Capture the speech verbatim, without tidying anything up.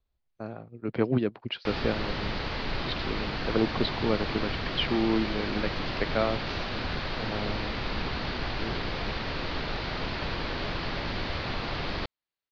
Euh, le Pérou, il y a beaucoup de choses à faire. Il y a tout ce qui est la vallée de Cusco avec le Machu Picchu, le, le lac Titicaca. Euh,